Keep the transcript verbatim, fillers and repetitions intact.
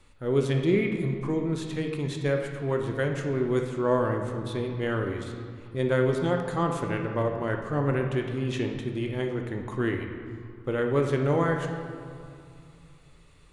I was indeed in prudence taking steps towards eventually withdrawing from Saint Mary's, and I was not confident about my permanent adhesion to the Anglican Creed, but I was in no actual